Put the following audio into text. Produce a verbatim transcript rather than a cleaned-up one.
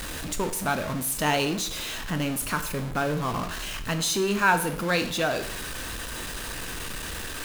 talks about it on stage. Her name's Catherine Bohart, and she has a great joke